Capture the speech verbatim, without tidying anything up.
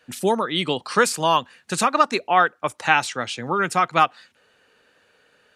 former Eagle Chris Long to talk about the art of pass rushing. We're going to talk about